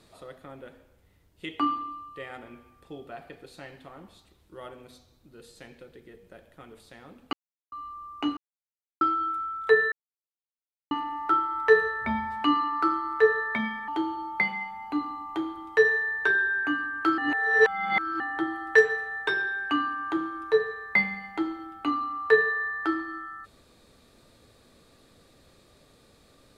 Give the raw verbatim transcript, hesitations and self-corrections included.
So I kind of hit down and pull back at the same time, right in the, the center to get that kind of sound.